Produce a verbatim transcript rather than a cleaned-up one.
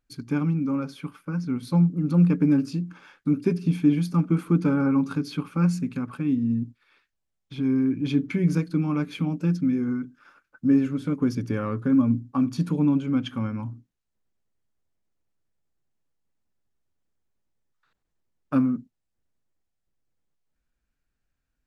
se termine dans la surface. Je sens, il me semble qu'il y a pénalty. Donc peut-être qu'il fait juste un peu faute à l'entrée de surface et qu'après, il... je- j'ai plus exactement l'action en tête, mais, euh, mais je me souviens que ouais, c'était euh, quand même un, un petit tournant du match quand même, hein. Ah,